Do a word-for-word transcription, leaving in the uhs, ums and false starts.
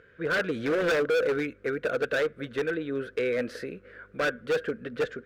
We hardly use although every every other type. We generally use A and C, but just to just to